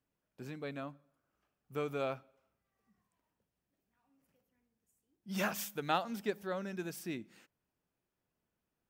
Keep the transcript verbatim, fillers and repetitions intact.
Does anybody know? Though the Yes, the mountains get thrown into the sea.